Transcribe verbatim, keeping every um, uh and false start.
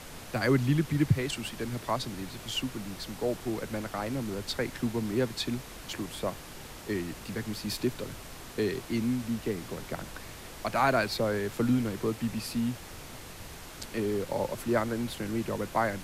Der er jo et lille bitte passus i den her pressemeddelelse fra Super League, som går på, at man regner med, at tre klubber mere vil tilslutte sig øh, de, hvad kan man sige, stifterne, øh, inden ligaen går i gang. Og der er der altså øh, forlydende i både B B C øh, og, og flere andre internationale medier om, at Bayern